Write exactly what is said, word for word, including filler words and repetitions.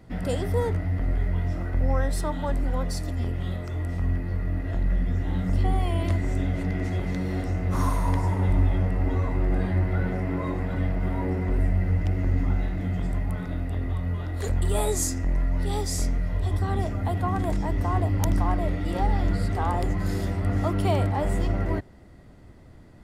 David? Or someone who wants to eat me? Okay. Yes! Yes! I got it! I got it! I got it! I got it! Yes, guys! Okay, I think we're